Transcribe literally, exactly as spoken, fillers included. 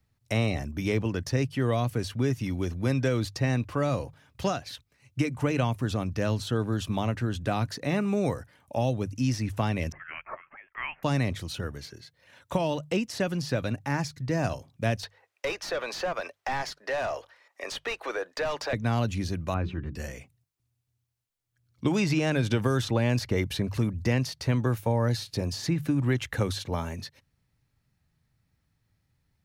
and be able to take your office with you with Windows ten Pro. Plus, get great offers on Dell servers, monitors, docks, and more, all with easy finance. Financial services. Call eight seven seven, ask Dell. That's eight seven seven, ask Dell. And speak with a Dell Technologies advisor today. Louisiana's diverse landscapes include dense timber forests and seafood-rich coastlines.